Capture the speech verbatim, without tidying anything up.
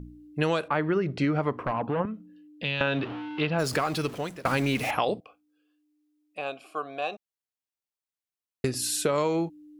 you know what, I really do have a problem, and it has gotten to the point that I need help. And for men, is so